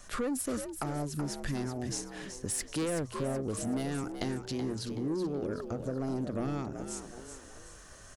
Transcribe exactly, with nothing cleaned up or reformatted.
Princess Ozma's palace, the Scarecrow was now acting as ruler of the land of Oz.